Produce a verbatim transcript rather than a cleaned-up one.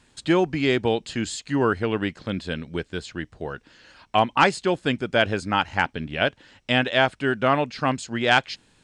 still be able to skewer Hillary Clinton with this report. Um, I still think that that has not happened yet. And after Donald Trump's reaction